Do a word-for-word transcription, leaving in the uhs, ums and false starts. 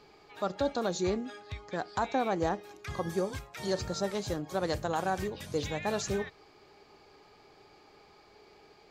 per tota la gent que ha treballat, com jo, i els que segueixen treballant a la ràdio des de casa seu